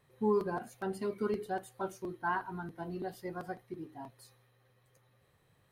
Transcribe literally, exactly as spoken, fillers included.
Búlgars van ser autoritzats pel sultà a mantenir les seves activitats.